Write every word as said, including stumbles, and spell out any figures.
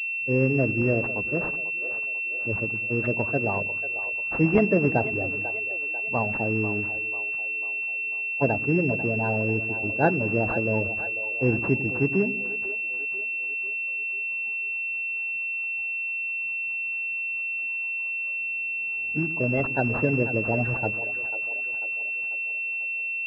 energía de Joker. Y recoger la otra. Siguiente ubicación. Vamos a ir por aquí, no tiene nada de dificultad, nos lleva solo el chipi chipi. Y con esta misión desbloqueamos esta